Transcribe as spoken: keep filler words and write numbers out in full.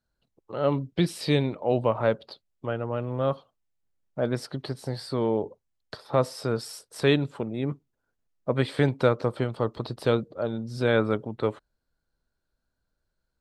Ein bisschen overhyped, meiner Meinung nach. Weil es gibt jetzt nicht so krasse Szenen von ihm. Aber ich finde, der hat auf jeden Fall Potenzial, ein sehr, sehr guter